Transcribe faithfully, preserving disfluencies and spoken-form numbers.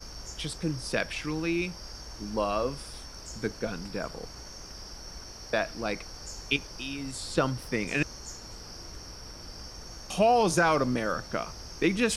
just conceptually love the Gun Devil. That, like, it is something. And it calls out America. They just